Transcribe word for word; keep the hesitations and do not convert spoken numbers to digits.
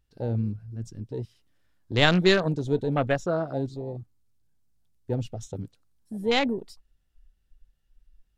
ähm, letztendlich lernen wir und es wird immer besser. Also wir haben Spaß damit. Sehr gut.